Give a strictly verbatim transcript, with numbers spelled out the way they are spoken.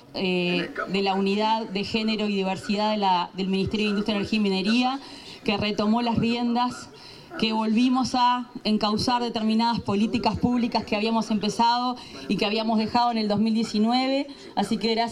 eh, de la Unidad de Género y Diversidad de la, del Ministerio de Industria, Energía y Minería, que retomó las riendas, que volvimos a encauzar determinadas políticas públicas que habíamos empezado y que habíamos dejado en el dos mil diecinueve. Así que gracias.